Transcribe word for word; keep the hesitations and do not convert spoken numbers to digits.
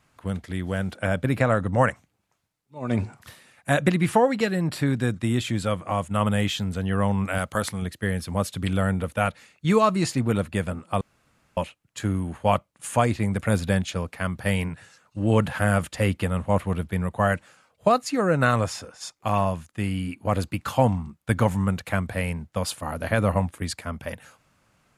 Quintly went. Uh, Billy Kelleher, good morning. Morning. Uh, Billy, before we get into the, the issues of, of nominations and your own uh, personal experience and what's to be learned of that, you obviously will have given a lot to what fighting the presidential campaign would have taken and what would have been required. What's your analysis of the what has become the government campaign thus far, the Heather Humphreys campaign?